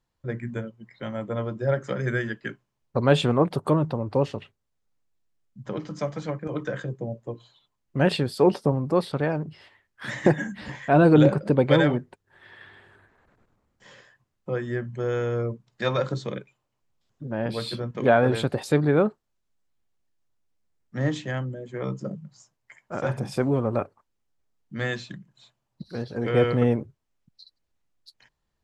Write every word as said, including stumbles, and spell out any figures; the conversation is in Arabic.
سهلة جدا على فكرة، أنا ده أنا بديها لك سؤال هدية كده. طب ماشي، انا قلت القرن ال تمنتاشر. أنت قلت تسعتاشر وكده قلت آخر ال تمنتاشر. ماشي بس قلت تمنتاشر يعني. انا اللي لا كنت ما أنا. بجود. طيب آه، يلا آخر سؤال. وبعد كده ماشي أنت قلت يعني مش ثلاثة. هتحسب لي ده؟ ماشي يا عم ماشي، ولا تزعل نفسك. سهل. هتحسبه ولا لا؟ ماشي ماشي. ماشي ادي كده أه اتنين.